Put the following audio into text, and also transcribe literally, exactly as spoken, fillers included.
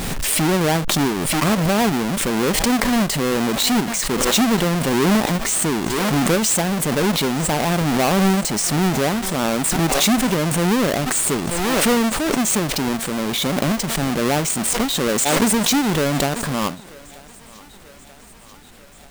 Feel like you've add volume for lift and contour in the cheeks with Juvederm Voluma X C. Reverse signs of aging by adding volume to smooth laugh lines with Juvederm Voluma X C. For important safety information and to find a licensed specialist, visit Juvederm dot com.